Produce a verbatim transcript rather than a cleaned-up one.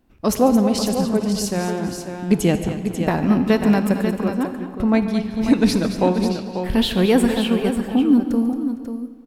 Условно, мы сейчас находимся где-то. где-то. Да, ну для этого надо закрыть глаза. Помоги, мне нужна помощь. Хорошо, я захожу, я захожу в комнату.